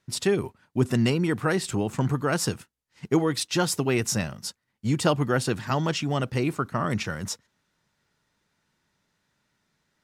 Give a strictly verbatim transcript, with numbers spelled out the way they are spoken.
too, with the Name Your Price tool from Progressive. It works just the way it sounds. You tell Progressive how much you want to pay for car insurance,